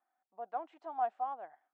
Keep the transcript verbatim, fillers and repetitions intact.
But don't you tell my father.